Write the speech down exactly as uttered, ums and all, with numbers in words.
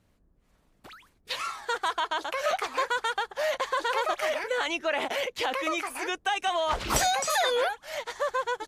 何これ、客にくすぐったいかも。